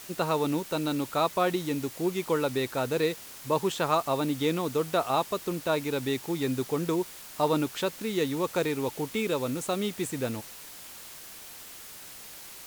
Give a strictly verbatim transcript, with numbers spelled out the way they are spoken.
ಅಂತಹವನು ತನ್ನನ್ನು ಕಾಪಾಡಿ ಎಂದು ಕೂಗಿಕೊಳ್ಳಬೇಕಾದರೆ ಬಹುಶಃ ಅವನಿಗೇನೋ ದೊಡ್ಡ ಆಪತ್ತುಂಟಾಗಿರಬೇಕು ಎಂದುಕೊಂಡು ಅವನು ಕ್ಷತ್ರಿಯ ಯುವಕರಿರುವ ಕುಟೀರವನ್ನು ಸಮೀಪಿಸಿದನು.